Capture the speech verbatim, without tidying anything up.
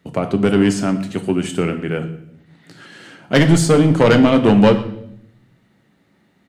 بعد تو بره به سمتی که خودش داره میره. اگه دوست دارین کارهای منو دنبال